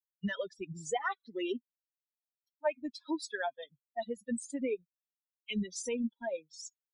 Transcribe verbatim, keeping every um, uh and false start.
and that looks exactly like the toaster oven that has been sitting in the same place